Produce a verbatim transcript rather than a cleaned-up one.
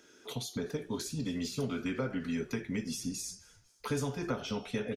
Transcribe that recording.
transmettait aussi l'émission de débat Bibliothèque Médicis, présentée par Jean-Pierre